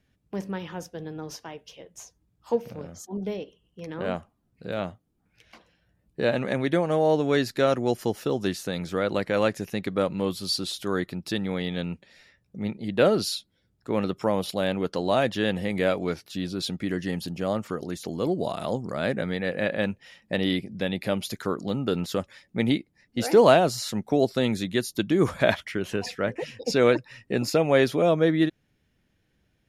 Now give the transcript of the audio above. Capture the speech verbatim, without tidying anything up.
with my husband and those five kids. Hopefully yeah. someday, you know? Yeah, yeah. Yeah, and, and we don't know all the ways God will fulfill these things, right? Like I like to think about Moses' story continuing, and I mean, he does go into the promised land with Elijah and hang out with Jesus and Peter, James, and John for at least a little while, right? I mean, and and he then he comes to Kirtland, and so I mean, he he right. still has some cool things he gets to do after this, right? So it, in some ways, well, maybe you